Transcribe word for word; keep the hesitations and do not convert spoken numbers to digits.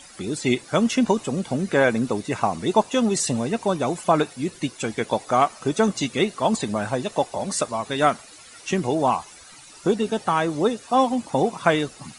表示響川普總統嘅領導之下，美國將會成為一個有法律與秩序嘅國家。佢將自己講成為係一個講實話嘅人。川普話：佢哋嘅大會剛好係